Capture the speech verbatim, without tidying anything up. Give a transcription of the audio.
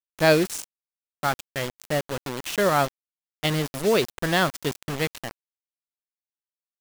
Ghost, Crotchet said what he was sure of, and his voice pronounced his conviction.